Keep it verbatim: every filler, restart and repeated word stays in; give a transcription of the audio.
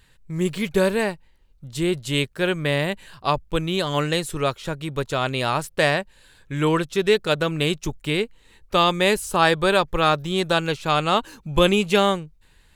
मिगी डर ऐ जे जेकर में अपनी ऑनलाइन सुरक्षा गी बचाने आस्तै लोड़चदे कदम नेईं चुक्के, तां में साइबर अपराधियें दा नशाना बनी जाङ।